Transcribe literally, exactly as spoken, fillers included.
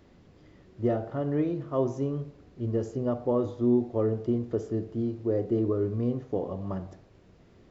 they are currently housing in the Singapore Zoo quarantine facility where they will remain for a month